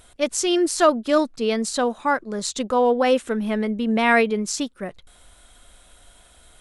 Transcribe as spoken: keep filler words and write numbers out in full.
It seemed so guilty and so heartless to go away from him and be married in secret.